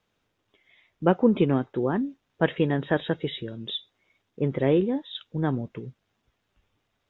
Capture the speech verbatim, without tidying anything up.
Va continuar actuant per finançar-se aficions, entre elles una moto.